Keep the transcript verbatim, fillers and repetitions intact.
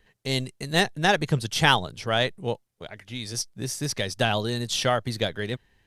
And and that and that it becomes a challenge, right? Well, geez, this this this guy's dialed in. It's sharp. He's got great.